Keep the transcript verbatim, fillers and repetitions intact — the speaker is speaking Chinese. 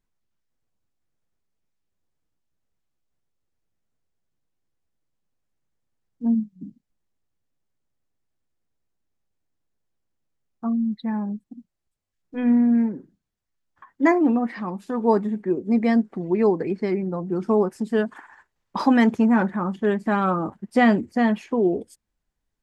嗯，哦，这样子。嗯，那你有没有尝试过，就是比如那边独有的一些运动？比如说，我其实后面挺想尝试像剑剑术，